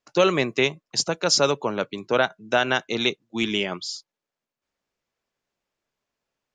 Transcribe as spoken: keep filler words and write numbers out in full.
Actualmente está casado con la pintora Dana L. Williams.